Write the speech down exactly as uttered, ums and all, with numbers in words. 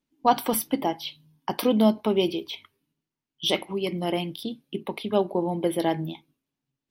Łatwo spytać, a trudno odpowiedzieć — rzekł jednoręki i pokiwał głową bezradnie.